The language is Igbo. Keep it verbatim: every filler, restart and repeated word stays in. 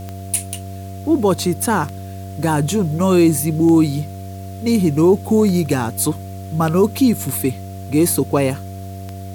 Ụbọchị taa ga-ajụ nnọọ ezigbo oyi n'ihi na oke oyi ga-atụ, mana oke ifufe ga-esokwa ya.